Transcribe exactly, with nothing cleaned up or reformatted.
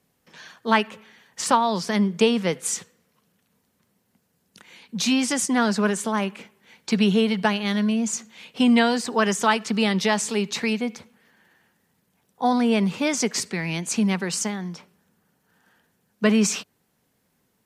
like Saul's and David's. Jesus knows what it's like to be hated by enemies. He knows what it's like to be unjustly treated. Only in his experience, he never sinned. But he's